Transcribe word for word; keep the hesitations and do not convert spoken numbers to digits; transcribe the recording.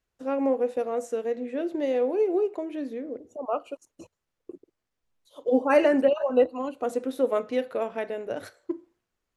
Rarement référence religieuse, mais oui, oui, comme Jésus, oui, ça marche aussi. Ou Highlander, honnêtement, je pensais plus aux vampires qu'aux Highlander.